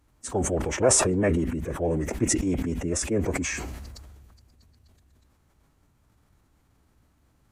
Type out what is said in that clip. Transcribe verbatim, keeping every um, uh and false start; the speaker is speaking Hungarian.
komfortos lesz, ha én megépítek valamit pici építészként a kis